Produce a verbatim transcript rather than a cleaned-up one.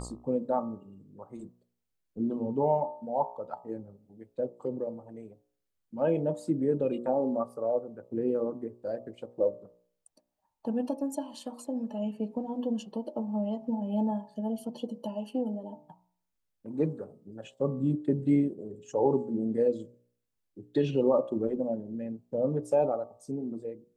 بس يكون الدعم الوحيد. إن الموضوع معقد أحيانا وبيحتاج خبرة مهنية. المعالج النفسي بيقدر يتعامل مع الصراعات الداخلية ويوجه التعافي بشكل أفضل. طب انت تنصح الشخص المتعافي يكون عنده نشاطات او هوايات معينة خلال فترة التعافي ولا لا؟ جدا، النشاطات دي بتدي شعور بالإنجاز وبتشغل وقته بعيدا عن الإدمان، كمان بتساعد على تحسين المزاج.